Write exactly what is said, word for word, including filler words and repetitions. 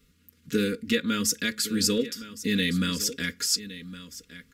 the get mouse X result in a mouse X